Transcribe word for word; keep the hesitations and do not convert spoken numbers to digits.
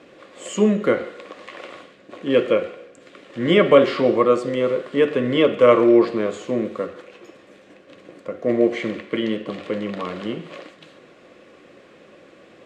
Сумка это небольшого размера, это не дорожная сумка в таком общем принятом понимании.